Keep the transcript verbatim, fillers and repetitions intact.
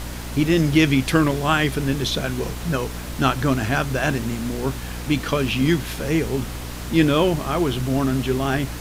He didn't give eternal life and then decide, well, no, not going to have that anymore because you failed. You know, I was born on July